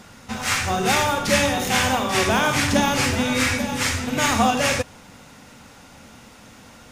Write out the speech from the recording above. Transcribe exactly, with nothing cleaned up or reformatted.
حالا که خرابم کردی نه حال